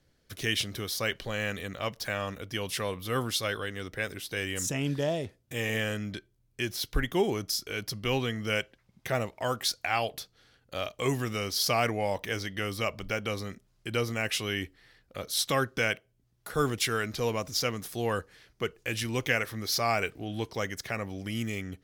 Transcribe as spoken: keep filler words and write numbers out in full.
to a site plan in Uptown at the old Charlotte Observer site right near the Panthers Stadium. Same day. And it's pretty cool. It's it's a building that kind of arcs out uh, over the sidewalk as it goes up, but that doesn't it doesn't actually uh, start that curvature until about the seventh floor. But as you look at it from the side, it will look like it's kind of leaning